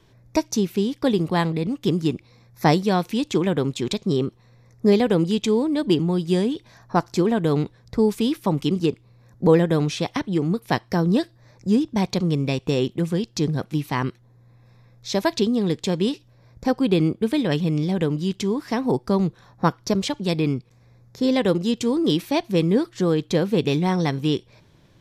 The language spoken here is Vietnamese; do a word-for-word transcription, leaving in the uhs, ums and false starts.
Các chi phí có liên quan đến kiểm dịch phải do phía chủ lao động chịu trách nhiệm. Người lao động di trú nếu bị môi giới hoặc chủ lao động thu phí phòng kiểm dịch, Bộ Lao động sẽ áp dụng mức phạt cao nhất dưới ba trăm nghìn Đài tệ đối với trường hợp vi phạm. Sở Phát triển Nhân lực cho biết, theo quy định đối với loại hình lao động di trú kháng hộ công hoặc chăm sóc gia đình, khi lao động di trú nghỉ phép về nước rồi trở về Đài Loan làm việc,